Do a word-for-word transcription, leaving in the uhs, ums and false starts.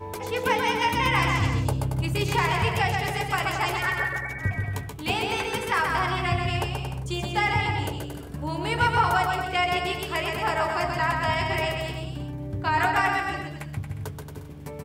किसी शारीरिक कष्ट से परेशानी, लेन देन में सावधानी रखें, चिंता रहेगी। भूमि व भवन इत्यादि की खरीद फरोख्त लाभदायक रहेगी। कारोबार में